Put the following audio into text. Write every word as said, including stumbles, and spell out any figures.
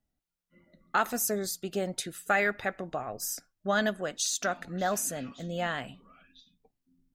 Officers began to fire pepper balls, one of which struck Nelson in the eye.